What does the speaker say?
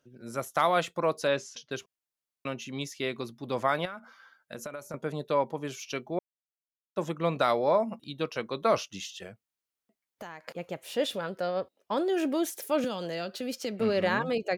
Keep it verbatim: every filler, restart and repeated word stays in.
zastałaś proces, czy też ci misję jego zbudowania. Zaraz nam pewnie to opowiesz w szczegółach. Jak to wyglądało i do czego doszliście? Tak, jak ja przyszłam, to on już był stworzony. Oczywiście były mhm. ramy i tak